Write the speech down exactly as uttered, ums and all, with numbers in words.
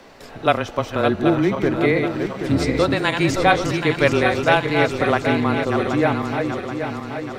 la resposta del públic, perquè fins i tot en aquells casos que per les dates, per la climatologia